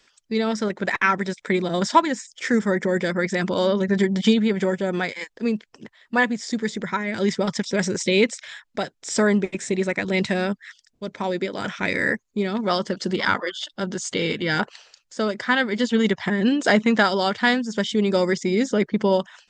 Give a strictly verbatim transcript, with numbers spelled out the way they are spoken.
You know, so like, but the average is pretty low. It's probably just true for Georgia, for example. Like the, the G D P of Georgia might, I mean, might not be super, super high, at least relative to the rest of the states, but certain big cities like Atlanta would probably be a lot higher, you know, relative to the average of the state. Yeah. So it kind of, it just really depends. I think that a lot of times, especially when you go overseas, like people